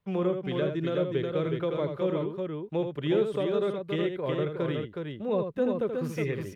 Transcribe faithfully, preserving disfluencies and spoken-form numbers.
मोर पिलादिनर बेकरଙ୍କ ପାଖରୁ ମୋ ପ୍ରିୟ ସ୍ୱାଦର କେକ୍ ଅର୍ଡର କରି ମୁଁ ଅତ୍ୟନ୍ତ ଖୁସି ହେଲି।